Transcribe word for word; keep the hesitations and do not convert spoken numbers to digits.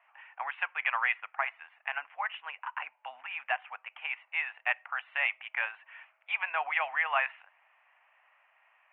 and we're simply going to raise the prices. And unfortunately, I believe that's what the case is at per se, because even though we all realize